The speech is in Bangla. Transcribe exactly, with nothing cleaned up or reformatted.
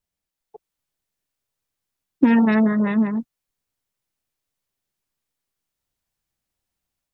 হুম, হুম, হুম, হুম, হুম।